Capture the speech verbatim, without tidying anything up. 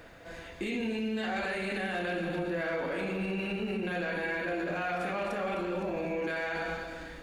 إن علينا للهدى وإن لنا للآخرة والأولى